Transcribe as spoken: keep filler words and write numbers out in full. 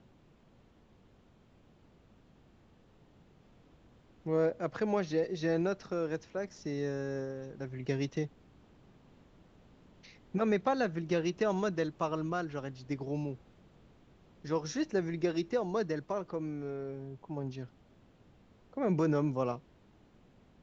Ouais, après, moi, j'ai j'ai un autre red flag, c'est euh, la vulgarité. Non, mais pas la vulgarité en mode elle parle mal, genre elle dit des gros mots. Genre juste la vulgarité en mode elle parle comme, euh, comment dire? Comme un bonhomme, voilà.